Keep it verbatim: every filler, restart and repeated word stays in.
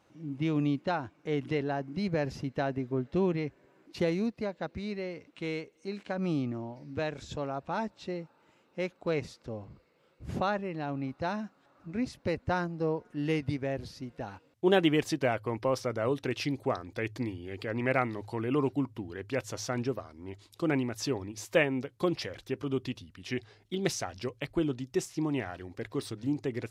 di unità e della diversità di culture ci aiuti a capire che il cammino verso la pace è questo, fare la unità rispettando le diversità. Una diversità composta da oltre cinquanta etnie che animeranno con le loro culture Piazza San Giovanni, con animazioni, stand, concerti e prodotti tipici. Il messaggio è quello di testimoniare un percorso di integrazione